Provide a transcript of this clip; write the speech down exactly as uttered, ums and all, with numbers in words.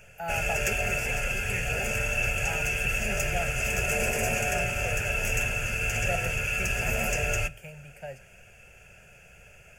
Uh, about eight years, six to eight years old. Um, so she was young. She was young for that education. I think that it became because